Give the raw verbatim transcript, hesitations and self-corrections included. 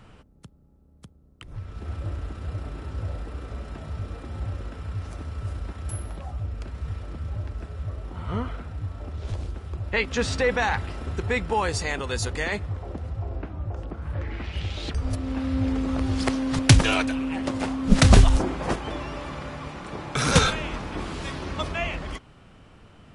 Huh? Hey, just stay back. The big boys handle this, okay?